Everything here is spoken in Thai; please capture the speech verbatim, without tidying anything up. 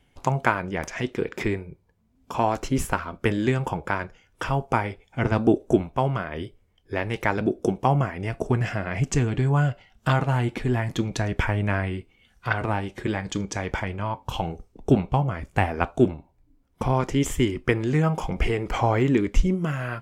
ต้องการอยากจะให้เกิดขึ้นข้อที่สามเป็นเรื่องของการเข้าไประบุกลุ่มเป้าหมายและในการระบุกลุ่มเป้าหมายเนี่ยควรหาให้เจอด้วยว่าอะไรคือแรงจูงใจภายในอะไรคือแรงจูงใจภายนอกของกลุ่มเป้าหมายแต่ละกลุ่มข้อที่สี่เป็นเรื่องของเพนพอยต์หรือที่มา